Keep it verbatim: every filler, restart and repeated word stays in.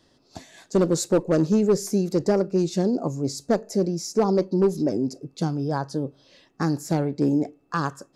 Tinubu spoke when he received a delegation of respected Islamic movement Jamiatul Ansarudeen at